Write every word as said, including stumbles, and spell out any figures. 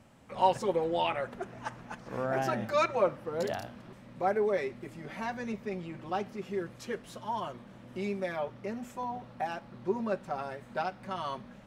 Also the water. Right. That's a good one, Frank. Yeah. By the way, if you have anything you'd like to hear tips on, email info at bumatai dot com